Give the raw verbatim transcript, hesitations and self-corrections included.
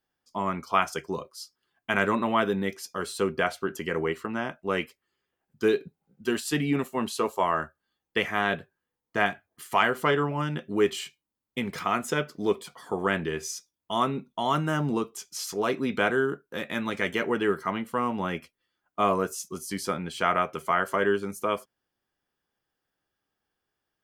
on classic looks. And I don't know why the Knicks are so desperate to get away from that. Like the their city uniforms so far, they had that firefighter one, which in concept looked horrendous. On on them looked slightly better. And like I get where they were coming from. Like, oh, let's let's do something to shout out the firefighters and stuff.